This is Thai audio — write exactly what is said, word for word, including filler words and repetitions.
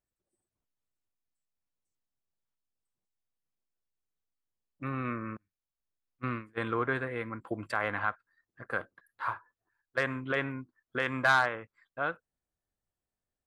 อืม อืมเรียนรู้ด้วยตัวเองมันภูมิใจนะครับถ้าเกิดถ้าเล่นเล่นเล่นได้แล้ว